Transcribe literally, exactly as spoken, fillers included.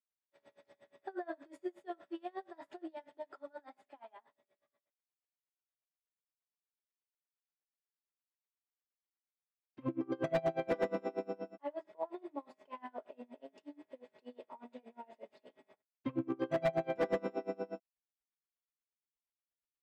Hello, this is Sofia Vasilievna Kovalevskaya. I was born in Moscow in eighteen fifty on January fifteenth.